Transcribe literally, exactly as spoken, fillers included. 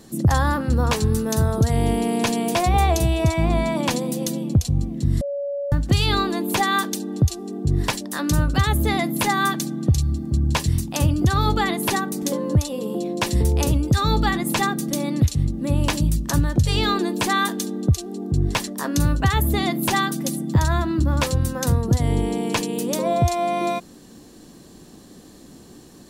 I'm on my way. I'll be on the top. I'ma rise to the top. Ain't nobody stopping me. Ain't nobody stopping me. I'ma be on the top. I'ma rise to the top, cause I'm on my way.